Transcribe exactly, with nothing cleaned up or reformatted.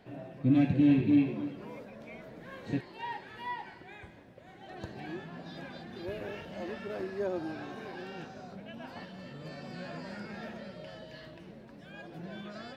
ఈనాటికి